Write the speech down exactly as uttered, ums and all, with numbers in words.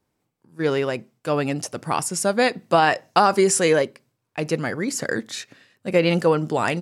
really like going into the process of it. But obviously, like I did my research. Like I didn't go in blind.